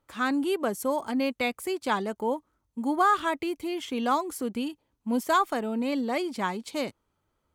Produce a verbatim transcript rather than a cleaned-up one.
ખાનગી બસો અને ટેક્સી ચાલકો ગુવાહાટીથી શિલોંગ સુધી મુસાફરોને લઈ જાય છે.